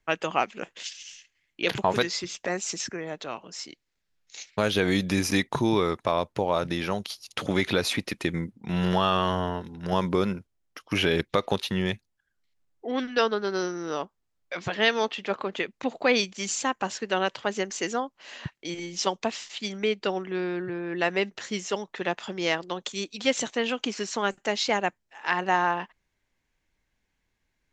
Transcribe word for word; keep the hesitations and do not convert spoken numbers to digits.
adorable. Il y a En beaucoup de fait, suspense, c'est ce que j'adore aussi. ouais, j'avais eu des échos euh, par rapport à des gens qui trouvaient que la suite était m- moins, moins bonne. Du coup, j'avais pas continué. Oh non, non, non, non, non, non. Vraiment, tu dois continuer. Pourquoi ils disent ça? Parce que dans la troisième saison, ils n'ont pas filmé dans le, le- la même prison que la première. Donc, il, il y a certains gens qui se sont attachés à la, à la,